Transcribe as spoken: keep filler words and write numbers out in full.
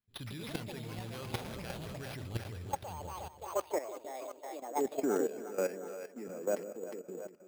to do something when you know that's what Richard Linklater. Okay, you know, that's true. Uh, you know, that's.